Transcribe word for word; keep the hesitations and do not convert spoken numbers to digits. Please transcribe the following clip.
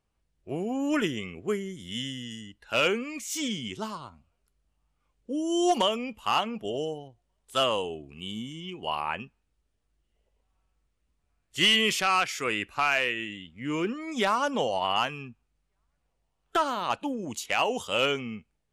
五岭逶迤腾细浪，乌蒙磅礴奏泥丸。金沙水拍云崖暖，大渡桥横